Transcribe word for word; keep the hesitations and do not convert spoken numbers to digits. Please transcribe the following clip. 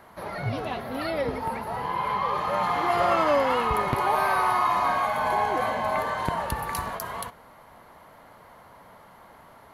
You got ears.